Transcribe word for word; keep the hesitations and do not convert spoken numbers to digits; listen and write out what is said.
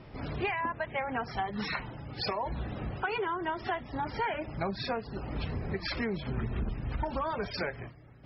Yeah, but there were no suds. So? Oh, you know, no suds, no safe. No suds? Excuse me. Hold on a second.